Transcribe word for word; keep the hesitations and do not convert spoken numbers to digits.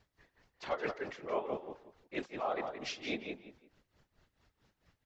Target control is live machine.